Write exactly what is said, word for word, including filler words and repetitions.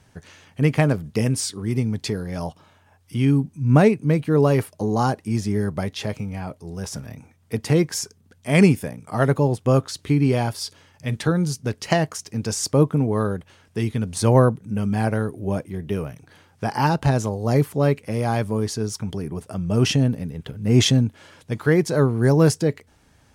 any kind of dense reading material, you might make your life a lot easier by checking out listening. It takes anything, articles, books, P D Fs, and turns the text into spoken word that you can absorb no matter what you're doing. The app has lifelike A I voices complete with emotion and intonation that creates a realistic